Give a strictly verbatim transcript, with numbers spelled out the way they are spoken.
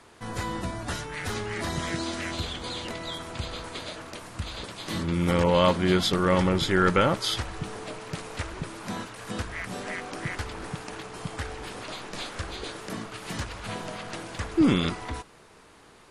No obvious aromas hereabouts. Hmm.